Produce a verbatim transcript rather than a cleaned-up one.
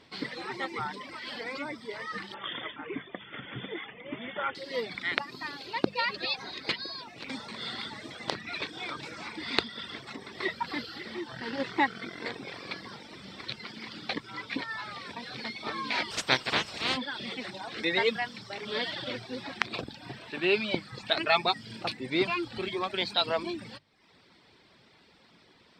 Bibim, Bibim Instagram pak, Bibim, kurang cuma ke Instagram.